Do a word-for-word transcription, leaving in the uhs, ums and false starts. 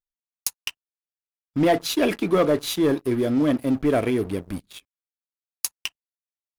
Mia achiel kigoyo gachiel ewi ang'wen en piero ariyo gi abich.